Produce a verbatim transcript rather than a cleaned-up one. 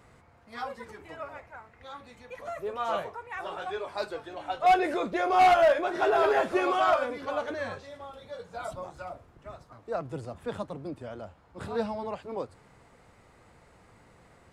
يعاود يجيبكم يعاود يجيبكم دي ماي صح ديروا حاجه ديروا حاجه انا قلت يا ماي ما تخلقناش يا ماي ما تخلقناش ديما انا قلت زعبه وزعبه يا عبد الرزاق في خاطر بنتي علاه نخليها ونروح نموت